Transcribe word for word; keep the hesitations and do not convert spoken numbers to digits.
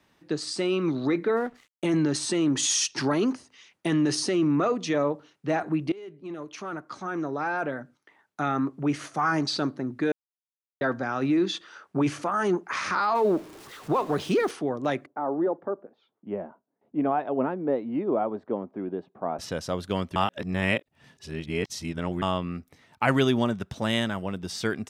the same rigor and the same strength and the same mojo that we did, you know, trying to climb the ladder. Um, we find something good, our values. We find how, what we're here for, like our real purpose. Yeah. You know, I, when I met you, I was going through this process. I was going through, um, I really wanted the plan. I wanted the certainty.